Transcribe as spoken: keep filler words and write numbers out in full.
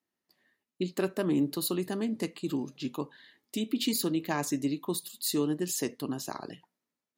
Il trattamento solitamente è chirurgico, tipici sono i casi di ricostruzione del setto nasale.